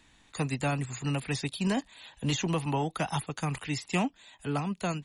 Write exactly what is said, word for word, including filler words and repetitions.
Kandidani vovonana firaisan-kina ny sombavim-bahoaka afaka Andro Christian lamitany